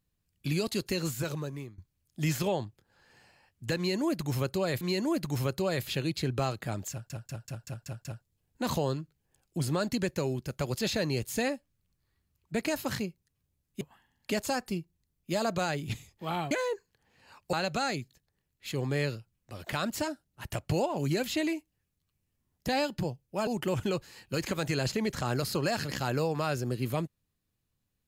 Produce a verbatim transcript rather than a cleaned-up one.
להיות יותר זרמנים, לזרום. דמיינו את גופתו, דמיינו את גופתו האפשרית של בר קמצא. נכון, הוזמנתי בטעות, אתה רוצה שאני אצא? בכיף אחי. יצאתי, יאללה ביי. וואו. כן. או על הבית, שאומר, בר קמצא? אתה פה, האויב שלי? תאר פה. וואלה, לא, לא, לא התכוונתי להשלים איתך, אני לא סולח לך, לא, מה, זה מריבה.